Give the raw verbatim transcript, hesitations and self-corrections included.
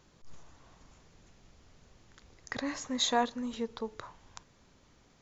красный шар на ютуб